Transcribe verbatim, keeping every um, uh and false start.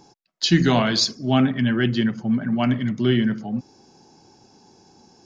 Two guys, one in a red uniform and one in a blue uniform.